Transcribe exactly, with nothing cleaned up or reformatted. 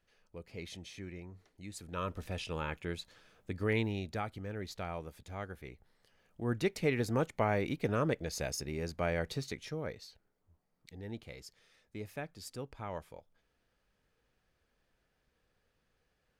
location shooting, use of non-professional actors, the grainy documentary style of the photography, were dictated as much by economic necessity as by artistic choice. In any case, the effect is still powerful.